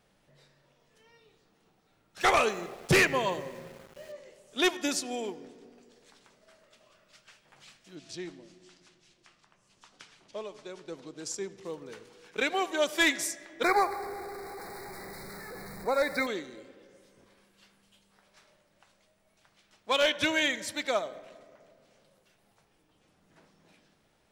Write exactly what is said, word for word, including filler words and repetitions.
Come on, demon. Leave this womb. You demon. All of them, they've got the same problem. Remove your things. Remove. What are you doing? What are you doing? Speak up.